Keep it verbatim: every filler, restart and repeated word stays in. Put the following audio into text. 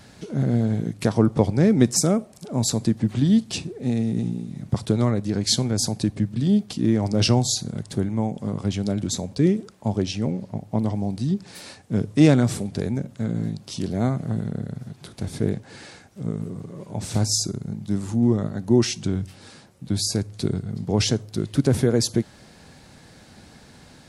Euh, Carole Pornet, médecin en santé publique et appartenant à la direction de la santé publique et en agence actuellement euh, régionale de santé en région, en, en Normandie, euh, et Alain Fontaine, euh, qui est là, euh, tout à fait euh, en face de vous, à gauche de, de cette brochette tout à fait respectée.